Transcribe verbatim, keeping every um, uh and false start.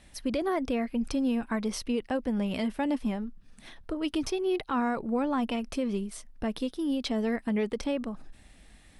So we did not dare continue our dispute openly in front of him, but we continued our warlike activities by kicking each other under the table.